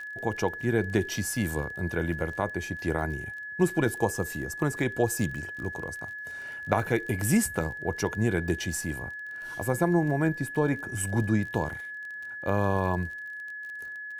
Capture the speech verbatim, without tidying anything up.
o ciocnire decisivă între libertate și tiranie. Nu spuneți că o să fie, spuneți că e posibil lucrul ăsta. Dacă există o ciocnire decisivă, asta înseamnă un moment istoric zguduitor. Uh,